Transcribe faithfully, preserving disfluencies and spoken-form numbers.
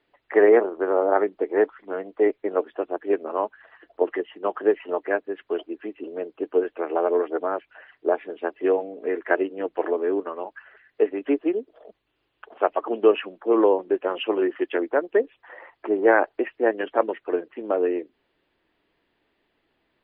creer, verdaderamente creer firmemente en lo que estás haciendo, ¿no? Porque si no crees en lo que haces, pues difícilmente puedes trasladar a los demás la sensación, el cariño por lo de uno, ¿no? Es difícil. Zafacundo es un pueblo de tan solo dieciocho habitantes, que ya este año estamos por encima de